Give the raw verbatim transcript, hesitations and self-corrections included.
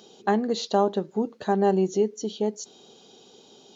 Angestaute Wut kanalisiert sich jetzt